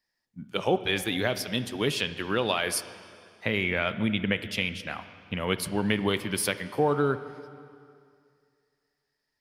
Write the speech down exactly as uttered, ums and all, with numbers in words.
The hope is that you have some intuition to realize, hey, uh, we need to make a change now. You know, it's we're midway through the second quarter.